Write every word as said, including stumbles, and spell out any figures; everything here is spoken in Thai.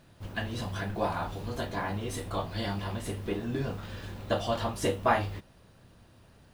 อันนี้สำคัญกว่าผมต้องจัดการอันนี้เสร็จก่อนพยายามทำให้เสร็จเป็นเรื่องแต่พอทำเสร็จไป